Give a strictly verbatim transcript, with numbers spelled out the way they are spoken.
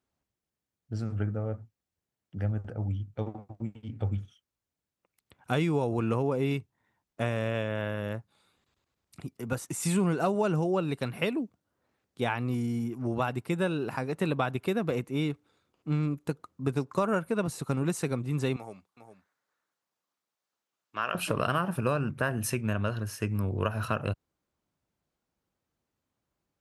بريزون بريك دوت جامد قوي قوي قوي. ايوه، واللي هو ايه، آه بس السيزون الاول هو اللي كان حلو يعني، وبعد كده الحاجات اللي بعد كده بقت ايه، مم، تك- بتتكرر كده، بس كانوا لسه جامدين زي ما هم. ما اعرفش بقى، انا اعرف اللي هو بتاع السجن لما دخل السجن وراح يخرج